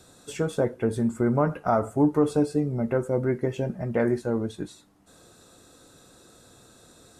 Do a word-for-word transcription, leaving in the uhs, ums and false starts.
Industrial sectors in Fremont are food processing, metal fabrication, and teleservices.